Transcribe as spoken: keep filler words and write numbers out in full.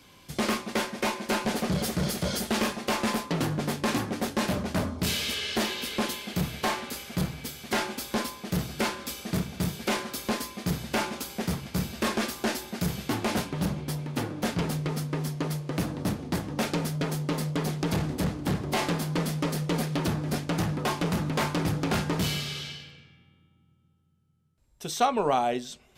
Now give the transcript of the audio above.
To summarize,